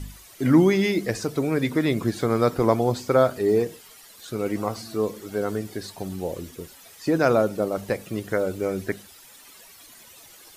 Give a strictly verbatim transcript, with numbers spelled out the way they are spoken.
lui è stato uno di quelli in cui sono andato alla mostra e sono rimasto veramente sconvolto, sia dalla, dalla tecnica, dalla tec-